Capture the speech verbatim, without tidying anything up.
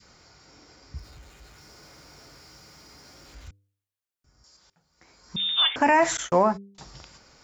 хорошо